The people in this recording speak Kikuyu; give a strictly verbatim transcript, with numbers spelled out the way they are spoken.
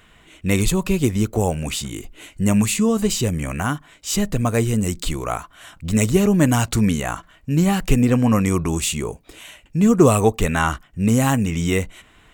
Negicoke githie kwao mucii, nyamu ciothe ciamiona ciatemaga ihenya ikiura, nginyagia arume na atumia ni yakenire muno ni undu ucio. Ni undu wa gukena ni yanirie